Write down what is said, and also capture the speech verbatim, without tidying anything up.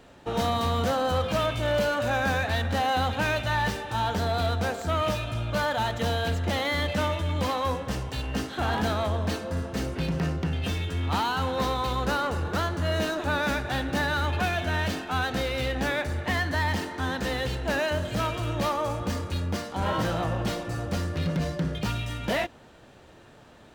Wanna go to her and tell her that I love her so, but I just can't go on. I know I wanna run to her and tell her that I need her and that I miss her so. I know.